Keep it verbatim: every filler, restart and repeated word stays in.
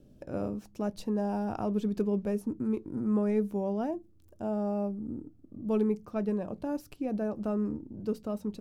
vtlačená, alebo že by to bolo bez mi, mojej vôle. Uh, boli mi kladené otázky a dal, dal, dostala som